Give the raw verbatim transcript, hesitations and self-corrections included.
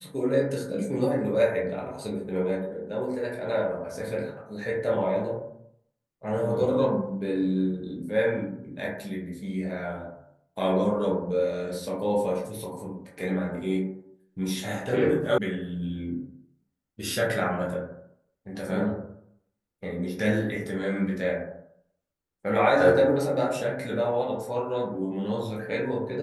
والله بتختلف من واحد لواحد على حسب اهتماماته. ده قلت لك انا لو هسافر لحته معينه، انا هجرب ال- فاهم الاكل اللي فيها، هجرب آه، الثقافه، اشوف الثقافه بتتكلم عن ايه. مش ههتم قوي بال... بالشكل عامه. انت فاهم؟ يعني مش ده الاهتمام بتاعي. فلو عايز اهتم مثلا بقى بشكل بقى واقعد اتفرج ومناظر حلوه وكده،